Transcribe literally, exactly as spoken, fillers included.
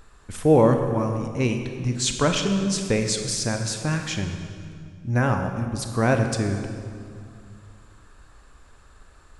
Before, while he ate, the expression in his face was satisfaction. Now it was gratitude.